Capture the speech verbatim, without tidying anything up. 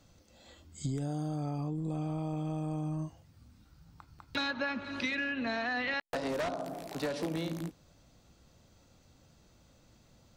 Ya Allah. Dzakirna ya. Akhirah ujar Syumi